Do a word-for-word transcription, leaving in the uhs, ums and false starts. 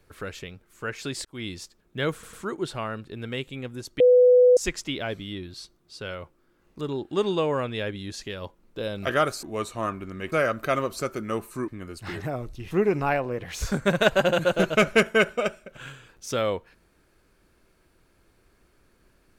Refreshing. Freshly squeezed. No fruit was harmed in the making of this beer. sixty I B Us. So, little little lower on the I B U scale than... I gotta say, was harmed in the making. I'm kind of upset that no fruit in this beer. I know. Fruit annihilators. So...